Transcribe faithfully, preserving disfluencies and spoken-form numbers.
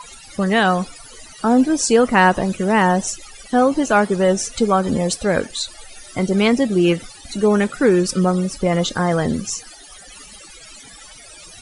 For now, armed with steel cap and cuirass, held his arquebus to Laudonniere's throat, and demanded leave to go on a cruise among the Spanish islands.